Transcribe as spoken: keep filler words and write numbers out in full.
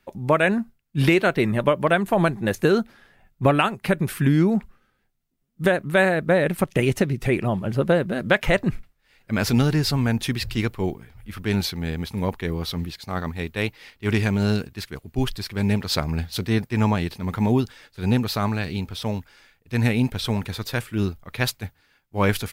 hvordan letter den her? Hvordan får man den afsted? Hvor langt kan den flyve? Hvad, hvad, hvad er det for data, vi taler om? Altså, hvad, hvad, hvad kan den? Jamen, altså noget af det, som man typisk kigger på i forbindelse med, med sådan nogle opgaver, som vi skal snakke om her i dag, det er jo det her med, at det skal være robust, det skal være nemt at samle. Så det, det er nummer et. Når man kommer ud, så det er nemt at samle af en person. Den her ene person kan så tage flyet og kaste det, hvorefter